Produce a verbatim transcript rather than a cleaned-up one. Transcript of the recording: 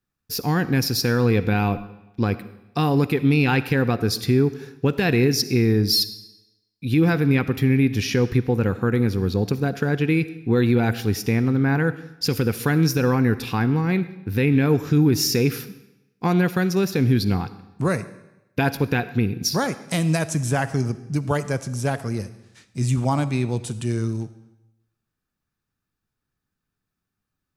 aren't necessarily about like, oh, look at me, I care about this too. What that is, is you having the opportunity to show people that are hurting as a result of that tragedy where you actually stand on the matter. So for the friends that are on your timeline, they know who is safe on their friends list and who's not. Right. That's what that means. Right. And that's exactly the, the right. That's exactly it, is you want to be able to do